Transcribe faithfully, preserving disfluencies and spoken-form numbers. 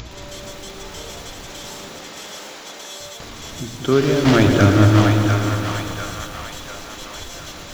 История Майдана.